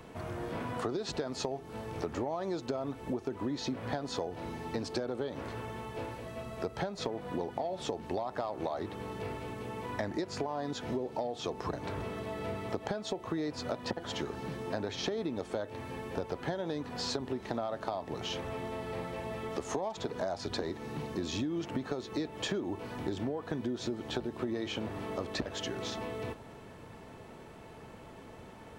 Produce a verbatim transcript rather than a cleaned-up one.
For this stencil, the drawing is done with a greasy pencil instead of ink. The pencil will also block out light, and its lines will also print. The pencil creates a texture and a shading effect that the pen and ink simply cannot accomplish. The frosted acetate is used because it too is more conducive to the creation of textures.